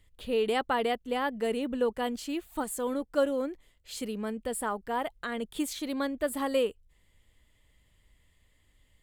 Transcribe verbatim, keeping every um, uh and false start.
खेड्यापाड्यातल्या गरीब लोकांची फसवणूक करून श्रीमंत सावकार आणखीच श्रीमंत झाले.